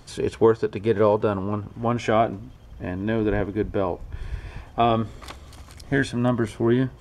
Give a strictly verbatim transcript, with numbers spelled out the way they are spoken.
it's, it's worth it to get it all done in one one shot and, and know that I have a good belt. Um, here's some numbers for you.